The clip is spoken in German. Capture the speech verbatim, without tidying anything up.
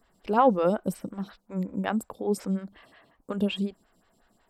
glaube, es macht einen ganz großen Unterschied,